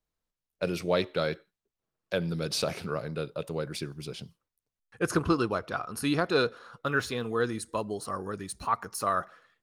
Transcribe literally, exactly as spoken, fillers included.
and is wiped out in the mid-second round at, at the wide receiver position. It's completely wiped out. And so you have to understand where these bubbles are, where these pockets are.